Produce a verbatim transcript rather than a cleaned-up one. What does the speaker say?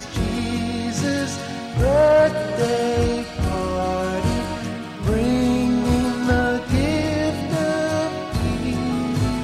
Jesus' birthday party, bringing the gift of peace.